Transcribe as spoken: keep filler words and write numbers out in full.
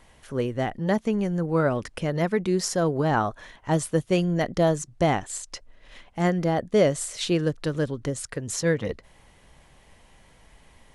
that nothing in the world can ever do so well as the thing that does best, and at this she looked a little disconcerted.